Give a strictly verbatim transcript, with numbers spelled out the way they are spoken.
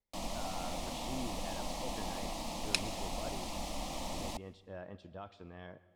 uh, Rashid at a poker night. We were mutual buddies. He made the int uh, introduction there.